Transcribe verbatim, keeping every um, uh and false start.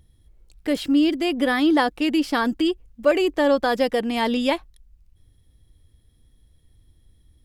कश्मीर दे ग्रांईं लाके दी शांति बड़ी तरोताजा करने आह्‌ली ऐ।